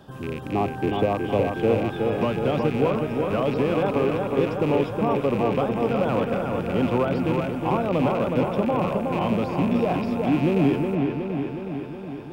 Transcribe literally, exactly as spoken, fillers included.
Not the shock culture. But does it work? Does it ever? It's the most profitable bank in America. Interested? Eye on America tomorrow on the C B S Evening News.